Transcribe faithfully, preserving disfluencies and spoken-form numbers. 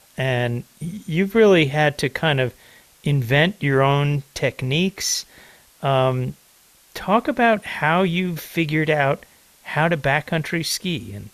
and you've really had to kind of invent your own techniques. Um, talk about how you've figured out how to backcountry ski and